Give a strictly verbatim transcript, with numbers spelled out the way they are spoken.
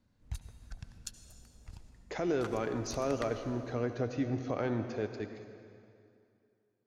Kalle war in zahlreichen karitativen Vereinen tätig.